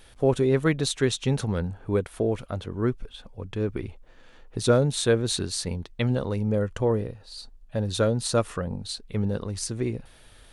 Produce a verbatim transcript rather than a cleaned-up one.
For to every distressed gentleman who had fought under Rupert or Derby, his own services seemed eminently meritorious, and his own sufferings eminently severe.